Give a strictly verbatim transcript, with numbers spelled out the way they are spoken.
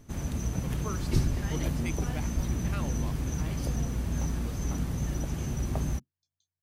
But first, we're going to take them back to town off the ice.